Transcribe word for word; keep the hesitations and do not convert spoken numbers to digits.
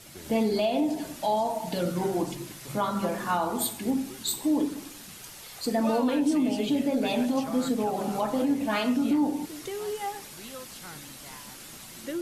the length of the road from your house to school. So the moment you measure the length of this road, what are you trying to do?